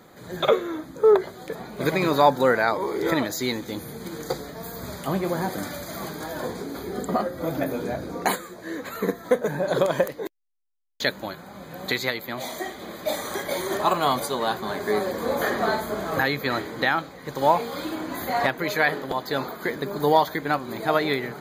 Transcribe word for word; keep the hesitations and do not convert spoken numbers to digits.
Good thing it was all blurred out. Oh, yeah. Couldn't even see anything. I don't get what happened. Checkpoint. J C, how you feeling? I don't know. I'm still laughing like crazy. How you feeling? Down? Hit the wall? Yeah, I'm pretty sure I hit the wall too. I'm, the, the wall's creeping up at me. How about you, Adrian?